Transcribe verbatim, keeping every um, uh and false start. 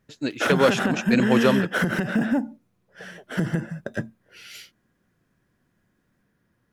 yaşında işe başlamış. Benim hocamdır.